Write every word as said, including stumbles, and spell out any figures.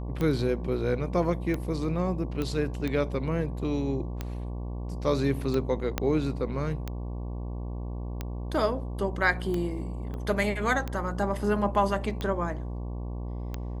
Pois é, pois é. Não estava aqui a fazer nada, pensei em te ligar também. Tu, tu estás aí a fazer qualquer coisa também. Estou, estou para aqui. Também agora estava estava a fazer uma pausa aqui de trabalho.